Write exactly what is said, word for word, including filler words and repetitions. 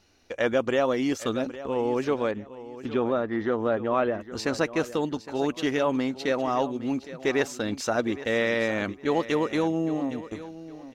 É Gabriel, é isso, é né? Gabriel, é Ô, isso, Giovanni. Ô, Giovanni, Giovanni, olha, essa questão do coach realmente é um algo muito interessante, sabe? É, eu, eu, eu, eu